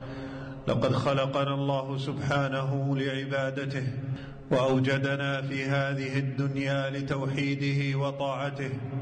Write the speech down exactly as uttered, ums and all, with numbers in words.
لقد خلقنا الله سبحانه لعبادته، وأوجدنا في هذه الدنيا لتوحيده وطاعته.